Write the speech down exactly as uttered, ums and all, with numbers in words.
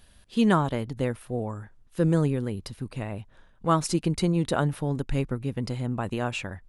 He nodded, therefore, familiarly to Fouquet, whilst he continued to unfold the paper given to him by the usher.